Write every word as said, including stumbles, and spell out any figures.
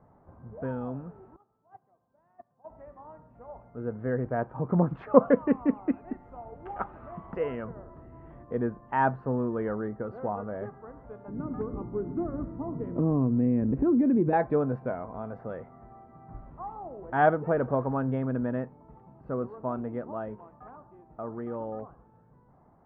Boom. Was a very bad Pokemon choice. God damn. It is absolutely a Rico Suave. Oh man, it feels good to be back doing this though, honestly. I haven't played a Pokemon game in a minute, so it's fun to get like a real